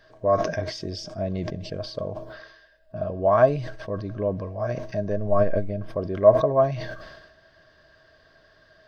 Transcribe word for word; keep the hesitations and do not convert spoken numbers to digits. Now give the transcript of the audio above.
what axis I need in here. So uh, y for the global y, and then y again for the local y.